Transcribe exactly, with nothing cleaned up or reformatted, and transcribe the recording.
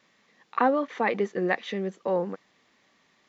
I will fight this election with all my